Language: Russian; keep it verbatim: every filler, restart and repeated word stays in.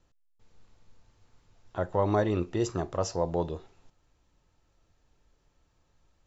аквамарин песня про свободу